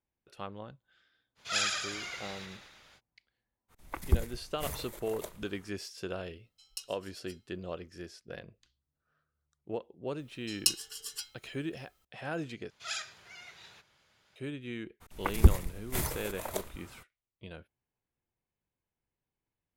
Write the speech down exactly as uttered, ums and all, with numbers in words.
timeline. And to, um, you know, the startup support that exists today obviously did not exist then. What what did you like? Who did how, how did you get? Who did you lean on? Who was there to help you? Th- you know,